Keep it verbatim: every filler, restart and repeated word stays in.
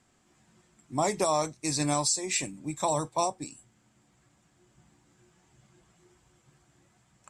My dog is an Alsatian. We call her Poppy.